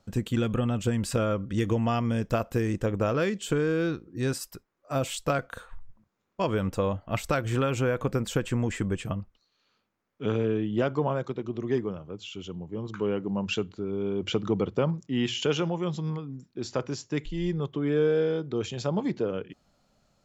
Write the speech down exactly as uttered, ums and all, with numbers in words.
tyki LeBrona Jamesa, jego mamy, taty i tak dalej, czy jest aż tak, powiem to, aż tak źle, że jako ten trzeci musi być on? Ja go mam jako tego drugiego nawet, szczerze mówiąc, bo ja go mam przed, przed Gobertem i szczerze mówiąc on statystyki notuje dość niesamowite.